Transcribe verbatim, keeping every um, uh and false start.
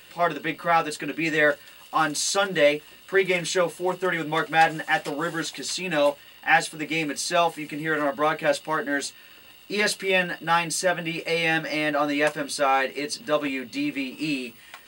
part of the big crowd that's going to be there on Sunday. Pre-game show four thirty with Mark Madden at the Rivers Casino. As for the game itself, you can hear it on our broadcast partners, E S P N nine seventy A M, and on the F M side, it's W D V E.